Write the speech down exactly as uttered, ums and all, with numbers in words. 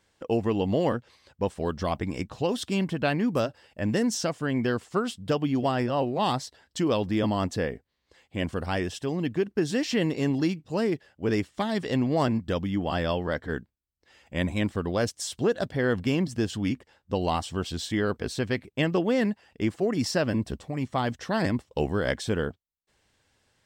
over Lemoore before dropping a close game to Danuba and then suffering their first W I L loss to El Diamante. Hanford High is still in a good position in league play with a five and one W I L record. And Hanford West split a pair of games this week, the loss versus Sierra Pacific and the win, a forty-seven to twenty-five triumph over Exeter.